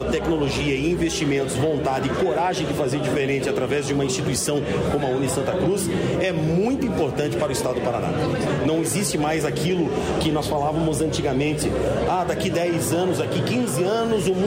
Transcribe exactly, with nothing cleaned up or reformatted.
Tecnologia, investimentos, vontade e coragem de fazer diferente através de uma instituição como a Uni Santa Cruz é muito importante para o estado do Paraná. Não existe mais aquilo que nós falávamos antigamente. Ah, daqui dez anos, daqui quinze anos, o mundo